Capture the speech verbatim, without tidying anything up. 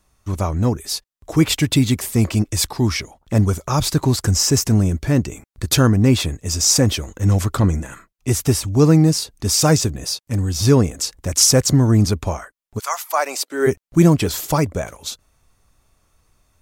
without notice. Quick strategic thinking is crucial, and with obstacles consistently impending, determination is essential in overcoming them. It's this willingness, decisiveness, and resilience that sets Marines apart. With our fighting spirit, we don't just fight battles.